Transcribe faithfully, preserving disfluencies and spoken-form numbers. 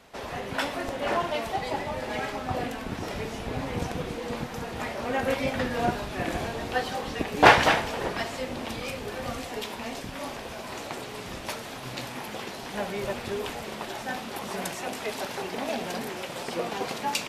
Ça fait partie du monde.